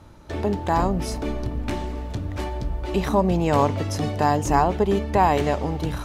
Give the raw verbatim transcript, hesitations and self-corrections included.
Und Downs. Ich kann meine Arbeit zum Teil selber einteilen und ich